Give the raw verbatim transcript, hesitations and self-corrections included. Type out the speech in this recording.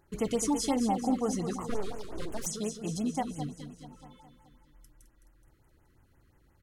était essentiellement composé de chroniques, de dossiers et d'interviews.